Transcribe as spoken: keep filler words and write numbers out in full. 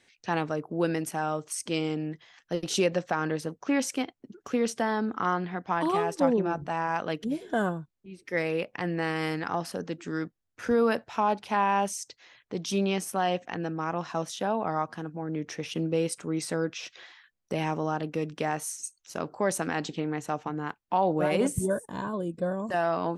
kind of like women's health, skin. Like she had the founders of Clear Skin, Clear Stem on her podcast oh, talking about that. Like, yeah, she's great. And then also the Drew Pruitt podcast, the Genius Life, and the Model Health Show are all kind of more nutrition based research. They have a lot of good guests. So, of course, I'm educating myself on that always. Right up your alley, girl. So,